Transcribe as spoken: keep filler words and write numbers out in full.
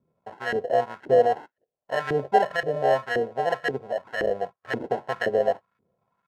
with Andrew Trainer. Andrew, it's been a couple more games. We're going to focus on that channel and take some football on us.